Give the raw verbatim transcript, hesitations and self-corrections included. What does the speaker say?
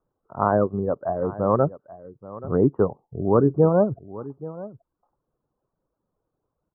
Isles Meetup Arizona. Arizona. Rachel, what is going on? What is going on?